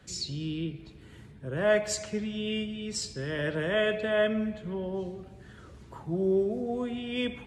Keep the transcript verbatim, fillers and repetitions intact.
Sit Rex Christe Redemptor, cui